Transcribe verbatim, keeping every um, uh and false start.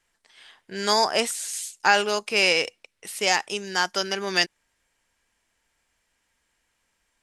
No es algo que sea innato en el momento.